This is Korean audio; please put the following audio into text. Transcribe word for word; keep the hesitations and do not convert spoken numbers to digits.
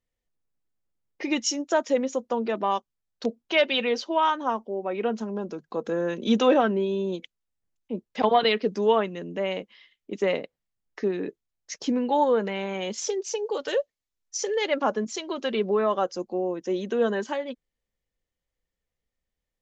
그게 진짜 재밌었던 게 막 도깨비를 소환하고 막 이런 장면도 있거든. 이도현이 병원에 이렇게 누워 있는데 이제 그 김고은의 신 친구들? 신내림 받은 친구들이 모여가지고 이제 이도현을 살리